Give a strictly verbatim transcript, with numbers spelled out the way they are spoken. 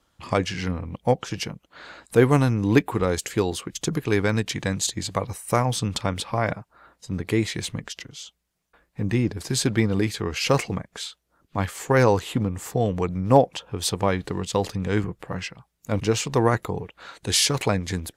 hydrogen and oxygen, they run in liquidized fuels which typically have energy densities about a thousand times higher than the gaseous mixtures. Indeed, if this had been a ITER or shuttle mix, my frail human form would not have survived the resulting overpressure. And just for the record, the shuttle engines